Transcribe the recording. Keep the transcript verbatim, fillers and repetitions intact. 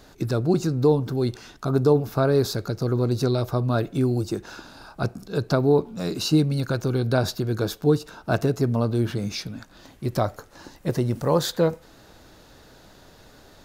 И да будет дом твой, как дом Фареса, которого родила Фамарь Иуде, от того семени, которое даст тебе Господь от этой молодой женщины. Итак, это не просто